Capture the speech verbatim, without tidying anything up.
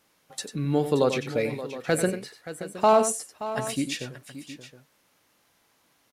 morphologically, present, past, and future.